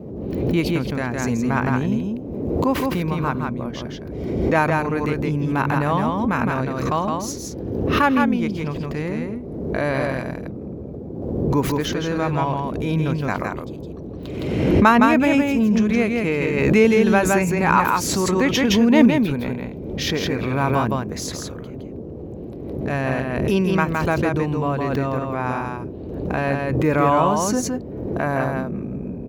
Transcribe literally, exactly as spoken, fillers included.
یک نکته از این معنی گفتیم و همین باشد. در مورد این معنا، معنای خاص، همین یک نکته گفته شده و ما این نکته را میگیم. معنی بیت اینجوریه که دل و ذهن افسرده چگونه میتونه شعر روان بسازه. این مطلب دنباله دار و دراز